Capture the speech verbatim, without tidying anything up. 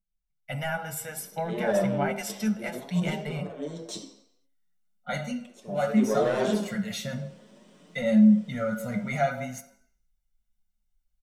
Analysis, forecasting. Why does still F P and A? I think, well, I think some of it is tradition. And, you know, it's like we have these